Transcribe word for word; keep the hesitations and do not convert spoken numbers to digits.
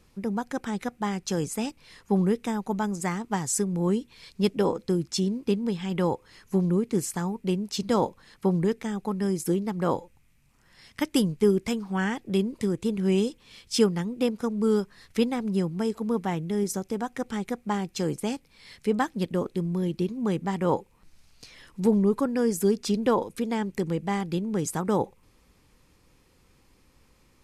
Đông Bắc cấp hai, cấp ba, trời rét, vùng núi cao có băng giá và sương muối, nhiệt độ từ chín đến mười hai độ, vùng núi từ sáu đến chín độ, vùng núi cao có nơi dưới năm độ. Các tỉnh từ Thanh Hóa đến Thừa Thiên Huế, chiều nắng đêm không mưa, phía Nam nhiều mây có mưa vài nơi, gió Tây Bắc cấp hai, cấp ba, trời rét, phía Bắc nhiệt độ từ mười đến mười ba độ. Vùng núi có nơi dưới chín độ, phía Nam từ mười ba đến mười sáu độ.